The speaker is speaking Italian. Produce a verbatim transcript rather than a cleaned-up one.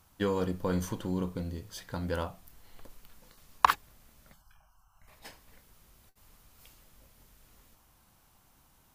migliori poi in futuro, quindi si cambierà.